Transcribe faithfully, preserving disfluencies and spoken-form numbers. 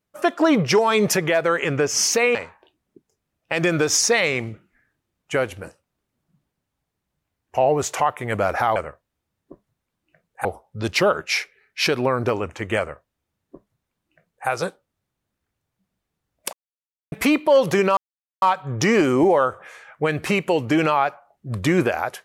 perfectly joined together in the same and in the same judgment. Paul was talking about how, how the church should learn to live together. Has it? People do not do, or when people do not do that,